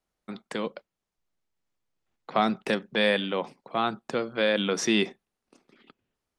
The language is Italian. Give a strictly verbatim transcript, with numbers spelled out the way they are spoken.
Quanto, quanto è bello, quanto è bello, sì.